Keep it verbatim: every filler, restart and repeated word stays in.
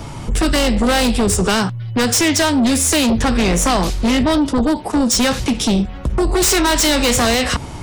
초대 무라이 교수가 며칠 전 뉴스 인터뷰에서 일본 도호쿠 지역, 특히 후쿠시마 지역에서의